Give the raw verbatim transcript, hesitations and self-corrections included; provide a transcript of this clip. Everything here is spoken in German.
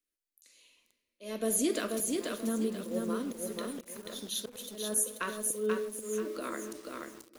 Er basiert auf, basiert auf einem Roman des südafrikanischen Schriftstellers Athol Fugard.